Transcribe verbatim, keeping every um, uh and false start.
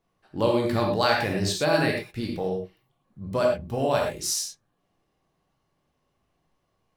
low-income Black and Hispanic people, but boys.